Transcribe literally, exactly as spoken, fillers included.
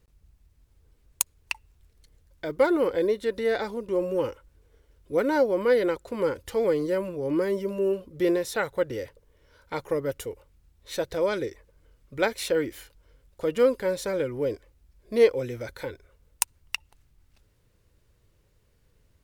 Ɛba no anigyedeɛ ahodoɔ mu a, wɔn a wɔma yɛn akoma tɔ wɔn yam wɔ man yi mu bi ne Sarkodie, Akrobɛto, Shatawale, Black Sheriff, Kwadwo Nkansa Lil Wayne ne Oliver Kahn.